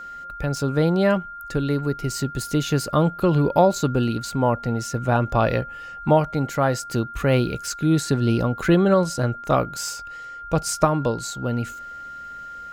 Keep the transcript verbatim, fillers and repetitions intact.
Pennsylvania to live with his superstitious uncle, who also believes Martin is a vampire. Martin tries to prey exclusively on criminals and thugs, but stumbles when he